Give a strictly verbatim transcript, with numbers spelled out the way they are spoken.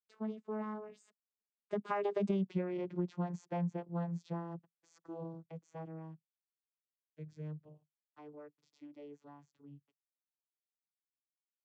twenty-four hours. The part of a day period which one spends at one's job, school, et cetera. Example, I worked two days last week.